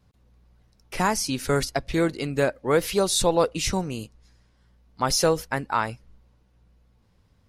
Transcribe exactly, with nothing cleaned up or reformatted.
Cassie first appeared in the Raphael solo issue Me, Myself and I.